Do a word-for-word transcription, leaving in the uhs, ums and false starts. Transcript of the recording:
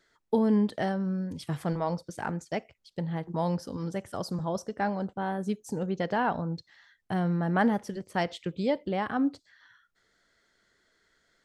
Und ähm, ich war von morgens bis abends weg. Ich bin halt morgens um sechs aus dem Haus gegangen und war siebzehn Uhr wieder da. Und ähm, mein Mann hat zu der Zeit studiert, Lehramt.